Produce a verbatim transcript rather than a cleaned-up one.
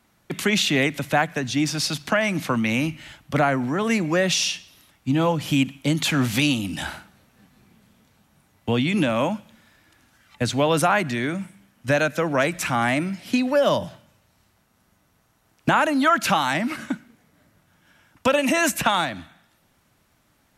appreciate the fact that Jesus is praying for me, but I really wish, you know, he'd intervene. Well, you know, as well as I do, that at the right time, he will. Not in your time, but in his time.